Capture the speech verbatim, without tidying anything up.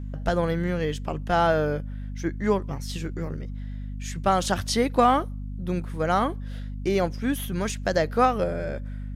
pas dans les murs et je parle pas... Euh, je hurle... Enfin, si je hurle, mais... Je suis pas un charretier, quoi. Donc, voilà. Et en plus, moi, je suis pas d'accord... Euh,